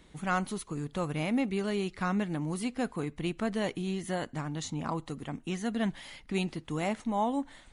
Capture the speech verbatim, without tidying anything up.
U Francuskoj u to vreme bila je i kamerna muzika koju pripada i za današnji autogram izabran kvintetu F-molu,